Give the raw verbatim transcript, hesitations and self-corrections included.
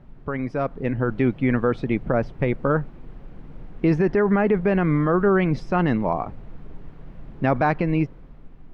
brings up in her Duke University Press paper is that there might have been a murdering son-in-law. Now, back in these